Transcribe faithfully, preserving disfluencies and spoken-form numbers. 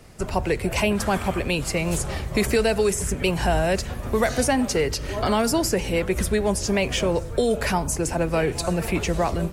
The public who came to my public meetings, who feel their voice isn't being heard, were represented. And I was also here because we wanted to make sure that all councillors had a vote on the future of Rutland.